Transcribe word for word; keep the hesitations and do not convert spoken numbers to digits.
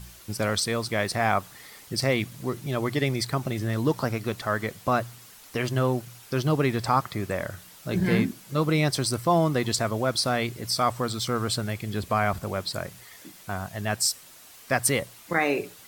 that our sales guys have is, hey, we're you know we're getting these companies and they look like a good target, but there's no there's nobody to talk to there. Like mm-hmm. they nobody answers the phone. They just have a website. It's software as a service, and they can just buy off the website, uh, and that's that's it. Right.